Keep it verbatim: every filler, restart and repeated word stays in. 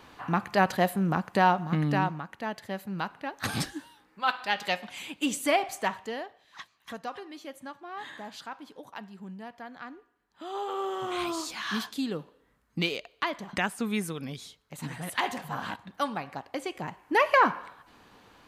Magda treffen, Magda, Magda, hm. Magda treffen, Magda. Magda treffen. Ich selbst dachte, verdoppel mich jetzt nochmal, da schraube ich auch an die hundert dann an. Oh, ja. Nicht Kilo. Nee, Alter. Das sowieso nicht. Jetzt habe ich mein Alter verraten. Oh mein Gott, ist egal. Naja,